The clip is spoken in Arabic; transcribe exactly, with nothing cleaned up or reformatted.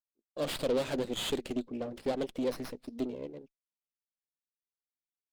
اشطر واحدة في الشركة دي كلها. انت عملت ايه اساسا في الدنيا يعني؟